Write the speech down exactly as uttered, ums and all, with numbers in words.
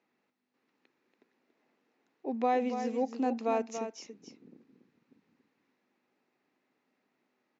убавить звук на двадцать